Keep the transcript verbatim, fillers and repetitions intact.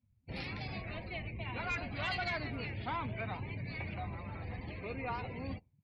लगा दो लगा दो शाम करा